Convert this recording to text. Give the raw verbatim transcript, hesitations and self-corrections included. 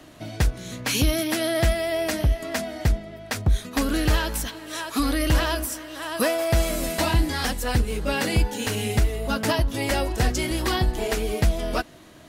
Yeah, yeah. Oh relax, oh relax. We Bwana atanibariki kwa kadri ya utajiri wake.